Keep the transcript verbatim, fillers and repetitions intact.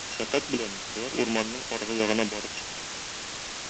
Шәфәкъ белән алар урманның аргылыгына барып чыкты.